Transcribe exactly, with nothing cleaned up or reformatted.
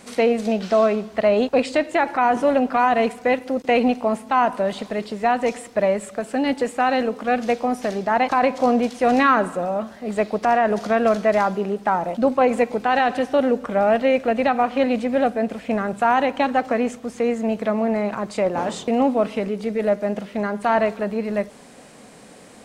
seismic doi trei, cu excepția cazul în care expertul tehnic constată și precizează expres că sunt necesare lucrări de consolidare care condiționează executarea lucrărilor de reabilitare. După executarea acestor lucrări, clădirea va fi eligibilă pentru finanțare, chiar dacă riscul seismic rămâne același. Nu vor fi eligibile pentru finanțare clădirile